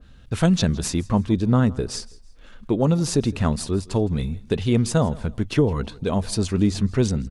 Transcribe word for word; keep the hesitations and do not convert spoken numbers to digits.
The French embassy promptly denied this, but one of the city councillors told me that he himself had procured the officer's release from prison.